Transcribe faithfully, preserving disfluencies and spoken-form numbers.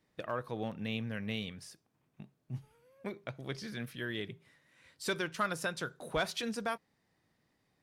The article won't name their names, which is infuriating. So they're trying to censor questions about